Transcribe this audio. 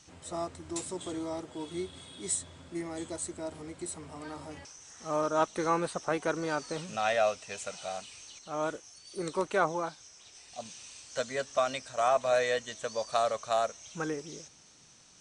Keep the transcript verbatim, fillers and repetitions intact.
साथ दो सौ परिवार को भी इस बीमारी का शिकार होने की संभावना है। और आपके गांव में सफाई कर्मी आते हैं? ना आए थे सरकार। और इनको क्या हुआ? अब तबीयत पानी खराब है या जैसे बुखार उखार मलेरिया